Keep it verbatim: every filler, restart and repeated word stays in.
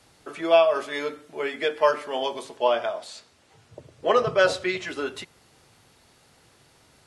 For a few hours where you get parts from a local supply house. One of the best features of the T